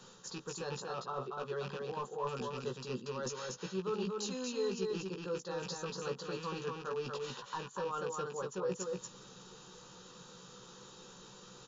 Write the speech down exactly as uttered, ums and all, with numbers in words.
sixty percent of, of your income, or four hundred fifty euros. If you've only two years, you can, it goes down to something like three hundred per week, and so on and so forth. So it's, it's